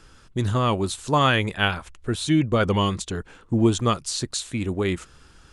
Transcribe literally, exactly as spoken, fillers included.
Minha was flying aft, pursued by the monster, who was not six feet away from